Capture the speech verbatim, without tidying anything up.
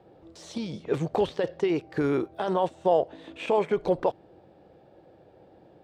Si vous constatez qu'un enfant change de comportement,